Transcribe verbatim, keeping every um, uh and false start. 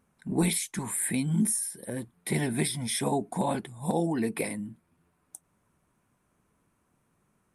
Wish to Finns a television show called Whole Again.